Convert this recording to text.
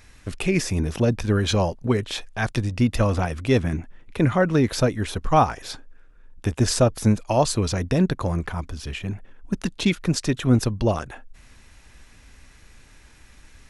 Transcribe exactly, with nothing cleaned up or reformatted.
of casein has led to the result which, after the details I have given, can hardly excite your surprise, that this substance also is identical in composition with the chief constituents of blood.